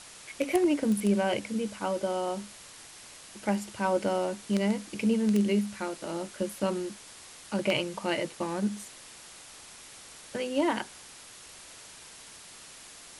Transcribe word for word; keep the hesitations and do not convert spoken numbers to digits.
It can be concealer, it can be powder, pressed powder, you know? It can even be loose powder, because some are getting quite advanced. But yeah.